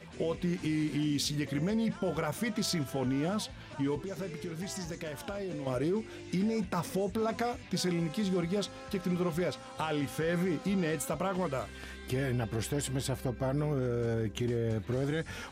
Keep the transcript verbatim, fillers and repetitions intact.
ότι η, η συγκεκριμένη υπογραφή της συμφωνίας, η οποία θα επικυρωθεί στις δεκαεφτά Ιανουαρίου, είναι η ταφόπλακα της ελληνικής γεωργίας και κτηνοτροφίας. Αληθεύει, είναι έτσι τα πράγματα? Και να προσθέσουμε σε αυτό πάνω, ε, κύριε Πρόεδρε,